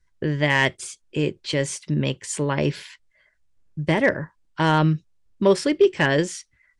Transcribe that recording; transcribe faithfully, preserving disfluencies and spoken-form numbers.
that it just makes life better. Um, mostly because